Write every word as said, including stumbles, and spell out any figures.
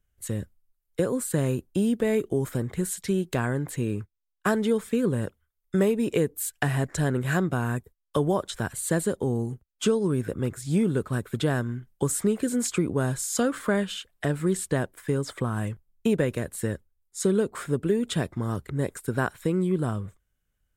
it, it'll say eBay Authenticity Guarantee. And you'll feel it. Maybe it's a head-turning handbag, a watch that says it all, jewelry that makes you look like the gem, or sneakers and streetwear so fresh every step feels fly. eBay gets it. So look for the blue check mark next to that thing you love.